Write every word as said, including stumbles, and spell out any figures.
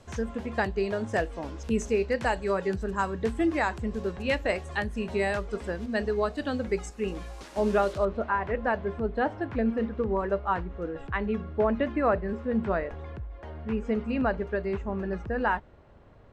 to be contained on cell phones. He stated that the audience will have a different reaction to the V F X and C G I of the film when they watch it on the big screen. Om Raut also added that this was just a glimpse into the world of Adipurush and he wanted the audience to enjoy it. Recently, Madhya Pradesh Home Minister